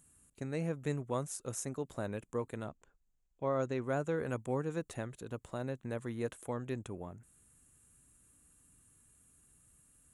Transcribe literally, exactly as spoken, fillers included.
Can they have been once a single planet broken up? Or are they rather an abortive attempt at a planet never yet formed into one?